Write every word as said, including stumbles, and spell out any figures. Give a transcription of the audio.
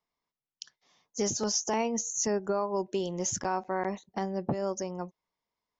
This was thanks to gold being discovered and the building of